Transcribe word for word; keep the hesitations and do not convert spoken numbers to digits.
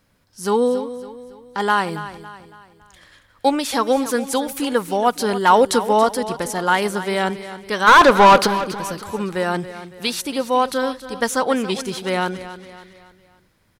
So allein. Um mich herum sind so viele Worte, laute Worte, die besser leise wären, gerade Worte, die besser krumm wären, wichtige Worte, die besser unwichtig wären.